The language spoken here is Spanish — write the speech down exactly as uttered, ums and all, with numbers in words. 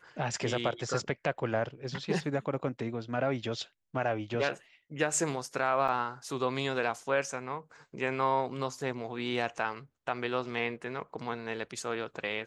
Ah, es que esa Y parte es con- espectacular. Eso sí estoy de acuerdo contigo. Es maravilloso, maravilloso. ya, ya se mostraba su dominio de la fuerza, ¿no? Ya no, no se movía tan, tan velozmente, ¿no? Como en el episodio tres